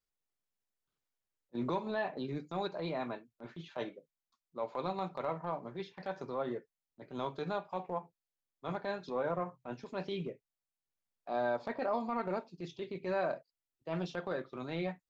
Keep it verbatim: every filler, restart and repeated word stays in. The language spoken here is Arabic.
الجملة اللي بتموت أي أمل، مفيش فايدة. لو فضلنا نكررها مفيش حاجة هتتغير، لكن لو ابتدينا بخطوة مهما كانت صغيرة هنشوف نتيجة. آه، فاكر أول مرة جربت تشتكي كده، تعمل شكوى إلكترونية؟